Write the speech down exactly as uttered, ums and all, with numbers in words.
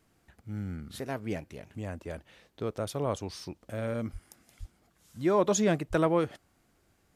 Hmm. Selän Vientiän. Vientiän. Tuota, salasussu. Öö, joo, tosiaankin tällä voi,